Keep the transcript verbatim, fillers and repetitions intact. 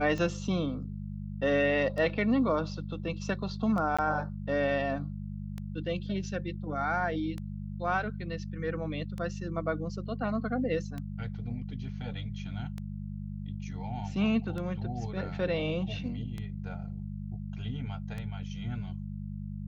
Mas assim, é, é aquele negócio, tu tem que se acostumar, é, tu tem que se habituar e claro que nesse primeiro momento vai ser uma bagunça total na tua cabeça. É tudo muito diferente, né? Idioma, Sim, tudo muito cultura, diferente. comida, o clima até, imagino.